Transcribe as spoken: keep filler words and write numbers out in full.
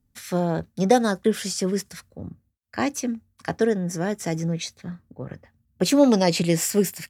в недавно открывшуюся выставку Кати, которая называется «Одиночество города». Почему мы начали с выставки?